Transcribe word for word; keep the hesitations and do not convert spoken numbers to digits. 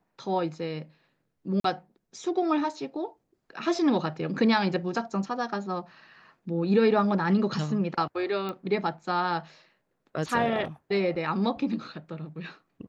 더 이제 뭔가 수긍을 하시고 하시는 것 같아요. 그냥 이제 무작정 찾아가서 뭐 이러이러한 건 아닌 것 그쵸. 같습니다. 뭐 이러 이래봤자 잘 맞아요. 네네 안 먹히는 것 같더라고요.